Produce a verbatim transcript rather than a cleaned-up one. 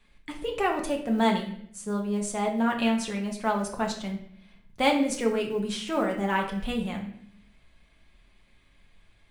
"I think I will take the money," Sylvia said, not answering Estrella's question. "Then Mister Waite will be sure that I can pay him."